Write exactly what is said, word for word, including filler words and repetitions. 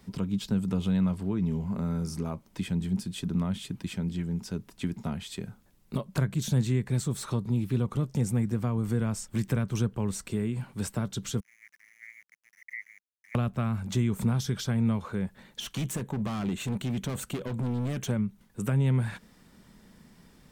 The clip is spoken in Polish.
tragiczne wydarzenia na Wołyniu z lat tysiąc dziewięćset siedemnasty do tysiąc dziewięćset dziewiętnasty. No, tragiczne dzieje Kresów Wschodnich wielokrotnie znajdowały wyraz w literaturze polskiej. Wystarczy przy lata dziejów naszych Szajnochy, Szkice Kubali, Sienkiewiczowskie Ogniem i Mieczem. Zdaniem